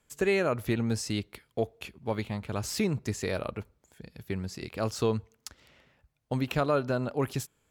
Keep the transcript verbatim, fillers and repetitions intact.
registrerad filmmusik och vad vi kan kalla syntiserad filmmusik. Alltså om vi kallar den orkest-